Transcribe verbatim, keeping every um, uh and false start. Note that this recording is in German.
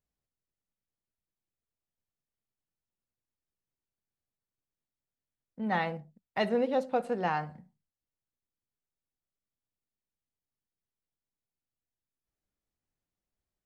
Nein, also nicht aus Porzellan.